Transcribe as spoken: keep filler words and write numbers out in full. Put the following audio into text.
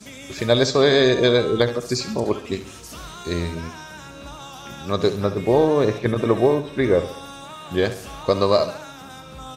Al final eso es el, el agnosticismo, porque eh, no, te, no te puedo, es que no te lo puedo explicar, ¿ya? Cuando va,